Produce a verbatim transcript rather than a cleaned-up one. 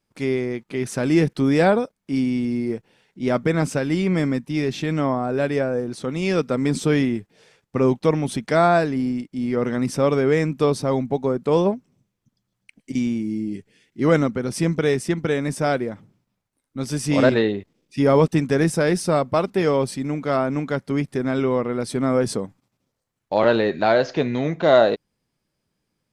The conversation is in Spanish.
que, que salí de estudiar y, y apenas salí me metí de lleno al área del sonido. También soy productor musical y, y organizador de eventos, hago un poco de todo. Y, y bueno, pero siempre, siempre en esa área. No sé si, Órale. si a vos te interesa esa parte o si nunca, nunca estuviste en algo relacionado a eso. Órale, la verdad es que nunca